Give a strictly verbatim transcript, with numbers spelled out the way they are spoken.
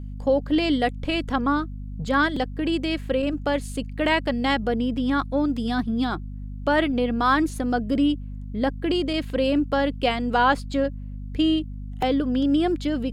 खोखले लट्ठे थमां जां लकड़ी दे फ्रेम पर सिक्कड़ै कन्नै बनी दियां होंदियां हियां, पर निर्माण समग्गरी लकड़ी दे फ्रेम पर कैनवास च, फ्ही एल्युमीनियम च विकसत होई।